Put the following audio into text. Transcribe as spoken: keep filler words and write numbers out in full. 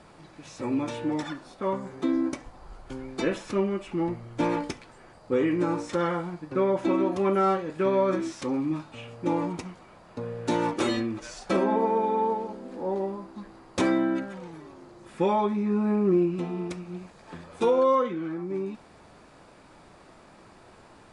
There's so much more in store. There's so much more waiting outside the door for the one I adore. There's so much more in store for you and me, for you and me.